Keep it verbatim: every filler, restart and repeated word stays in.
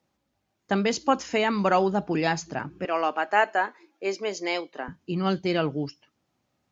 També es pot fer amb brou de pollastre, però la patata és més neutra i no altera el gust.